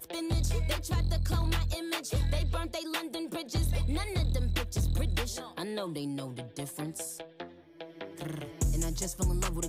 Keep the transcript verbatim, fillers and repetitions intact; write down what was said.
spinach. They tried to clone my image. They burnt they London bridges. None of them bitches British. I know they know the difference. And I just fell in love with a